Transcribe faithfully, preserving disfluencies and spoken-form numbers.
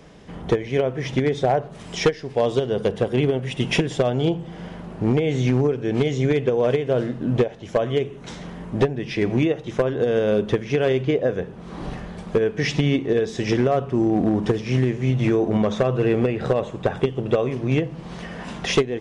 تفجيرها بشتي بي ساعات شش و پازده دقيقة تقريبا بشتي چل ثاني نيزي ورد نيزي وي دواري دا, دا احتفالية دند چيبوية احتفال اه تفجيرها يكي اوه بشتي سجلات وتسجيل فيديو ومصادر مي خاص وتحقيق بداوي بويه تشتي